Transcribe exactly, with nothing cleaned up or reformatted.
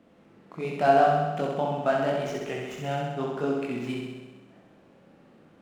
Kuih talam tepong pandan is a traditional local cuisine.